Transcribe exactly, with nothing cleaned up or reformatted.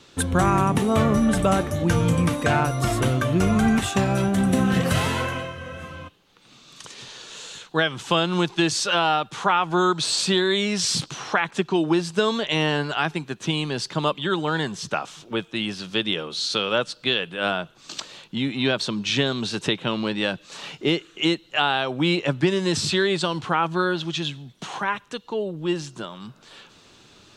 Problems, but we've got solutions. We're having fun with this uh, Proverbs series, Practical Wisdom, and I think the team has come up. You're learning stuff with these videos, so that's good. Uh, you you have some gems to take home with you. It it uh, we have been in this series on Proverbs, which is practical wisdom